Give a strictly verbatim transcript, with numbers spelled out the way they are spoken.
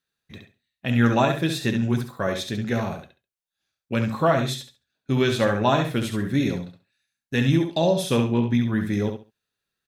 and your life is hidden with Christ in God. When Christ, who is our life, is revealed, then you also will be revealed